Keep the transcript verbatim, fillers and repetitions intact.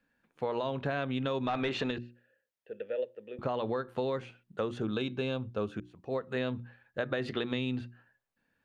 for a long time. You know, my mission is to develop the blue-collar workforce, those who lead them, those who support them. That basically means